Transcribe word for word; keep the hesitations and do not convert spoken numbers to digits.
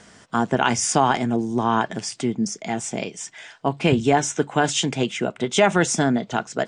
uh, that I saw in a lot of students' essays. Okay, yes, the question takes you up to Jefferson. It talks about